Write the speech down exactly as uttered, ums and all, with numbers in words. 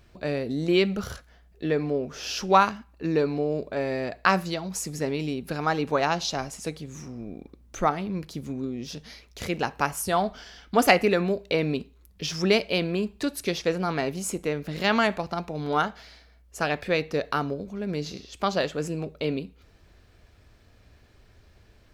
euh, libre, le mot choix, le mot euh, avion, si vous aimez les, vraiment les voyages, ça, c'est ça qui vous prime, qui vous je, crée de la passion. Moi, ça a été le mot aimer. Je voulais aimer tout ce que je faisais dans ma vie, c'était vraiment important pour moi. Ça aurait pu être amour, là, mais je pense que j'avais choisi le mot aimer.